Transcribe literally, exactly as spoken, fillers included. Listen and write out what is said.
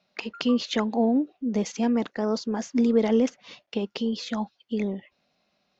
que Kim Jong-un desea mercados más liberales que Kim Jong-il.